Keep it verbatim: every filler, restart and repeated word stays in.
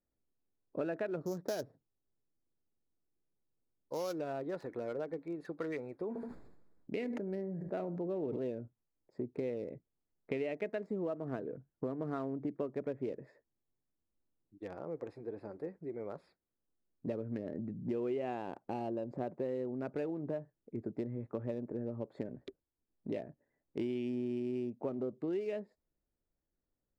Hola Carlos, ¿cómo estás? Hola, Joseph, la verdad que aquí súper bien. ¿Y tú? Bien, también estaba un poco aburrido. Así que quería, ¿qué tal si jugamos algo? Jugamos a un tipo que prefieres. Ya, me parece interesante. Dime más. Ya, pues mira, yo voy a, a lanzarte una pregunta y tú tienes que escoger entre dos opciones. Ya. Y cuando tú digas,